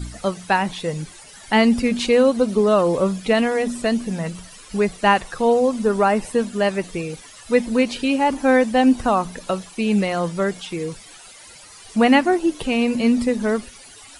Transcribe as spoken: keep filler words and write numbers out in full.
of fashion, and to chill the glow of generous sentiment with that cold, derisive levity with which he had heard them talk of female virtue. Whenever he came into her